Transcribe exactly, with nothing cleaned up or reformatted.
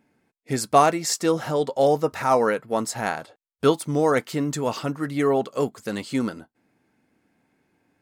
His body still held all the power it once had, built more akin to a hundred-year-old oak than a human.